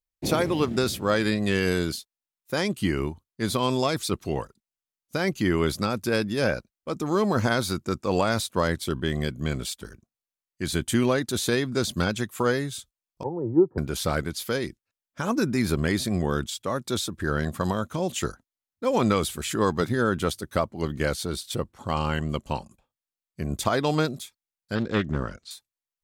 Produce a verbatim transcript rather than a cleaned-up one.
The title of this writing is, Thank You is on life support. Thank You is not dead yet, but the rumor has it that the last rites are being administered. Is it too late to save this magic phrase? Only you can decide its fate. How did these amazing words start disappearing from our culture? No one knows for sure, but here are just a couple of guesses to prime the pump. Entitlement and ignorance.